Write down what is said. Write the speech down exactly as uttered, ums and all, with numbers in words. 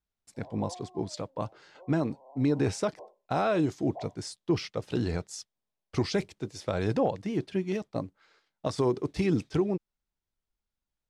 ner på Maslows behovstrappa. Men med det sagt är ju fortsatt det största frihetsprojektet i Sverige idag. Det är ju tryggheten. Alltså, och tilltron